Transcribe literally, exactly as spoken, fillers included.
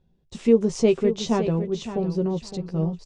to feel the sacred shadow which forms an obstacle,